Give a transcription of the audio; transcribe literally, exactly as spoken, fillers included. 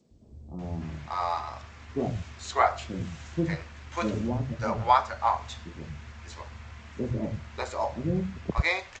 uh, scratch and put the water out. This one. That's all. That's all. Okay?